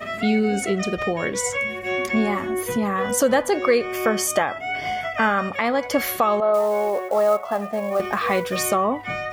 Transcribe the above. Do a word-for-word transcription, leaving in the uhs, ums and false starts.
fuse into the pores. Yes, yeah. So that's a great first step. Um, I like to follow oil cleansing with a hydrosol.